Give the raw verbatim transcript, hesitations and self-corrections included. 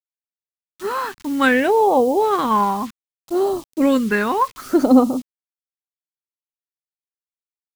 정말요? 우와. 부러운데요?